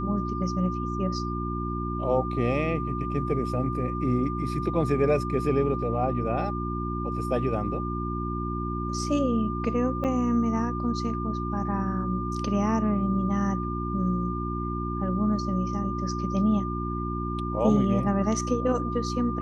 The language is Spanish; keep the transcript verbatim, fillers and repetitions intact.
múltiples beneficios. Ok, qué, qué, qué interesante. ¿Y, y si tú consideras que ese libro te va a ayudar o te está ayudando? Sí, creo que me da consejos para crear o eliminar mm, algunos de mis hábitos que tenía. Oh, muy Y la bien. verdad es que yo, yo siempre